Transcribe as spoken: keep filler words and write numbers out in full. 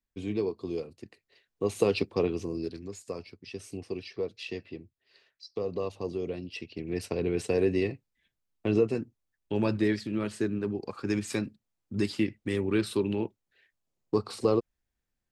gözüyle bakılıyor artık. Nasıl daha çok para kazanabilirim? Nasıl daha çok işte sınıfları şu kadar şey yapayım? Şu kadar daha fazla öğrenci çekeyim vesaire vesaire diye. Hani zaten normal devlet üniversitelerinde bu akademisyendeki memuriyet sorunu vakıflarda